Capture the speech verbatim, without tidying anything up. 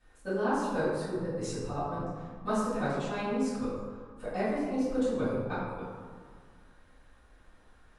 The last folks who lived this apartment must have had a Chinese cook, for everything is put away backward.